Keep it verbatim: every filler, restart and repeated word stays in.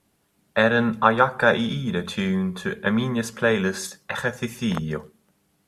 Add an Ayaka i Ida tune to Aminia's playlist Ejercicio.